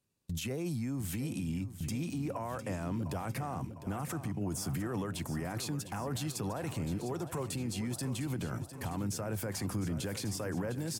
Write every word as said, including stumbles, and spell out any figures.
J U V E D E R M dot com. Not for people with severe allergic reactions, allergies to lidocaine, or the proteins used in Juvederm. Common side effects include injection site redness,